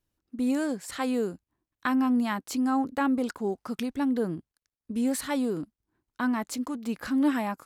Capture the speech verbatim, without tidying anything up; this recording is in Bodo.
बेयो सायो। आं आंनि आथिंआव डामबेलखौ खोख्लैफ्लांदों, बेयो सायो। आं आथिंखौ दिखांनो हाया।